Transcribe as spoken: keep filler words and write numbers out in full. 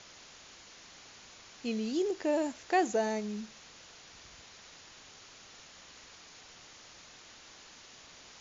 ильинка в казани